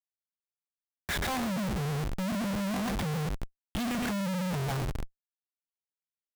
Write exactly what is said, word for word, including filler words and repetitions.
Что?